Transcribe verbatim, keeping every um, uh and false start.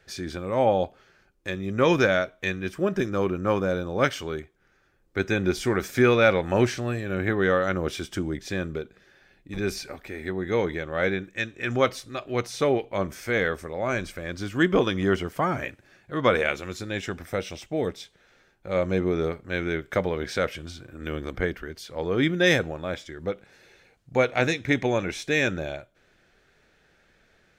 season at all. And you know that, and it's one thing, though, to know that intellectually, but then to sort of feel that emotionally, you know, here we are. I know it's just two weeks in, but you just, okay, here we go again, right? And and and what's not, what's so unfair for the Lions fans is rebuilding years are fine. Everybody has them. It's the nature of professional sports. Uh, maybe with a maybe a couple of exceptions in New England Patriots, although even they had one last year. But but I think people understand that.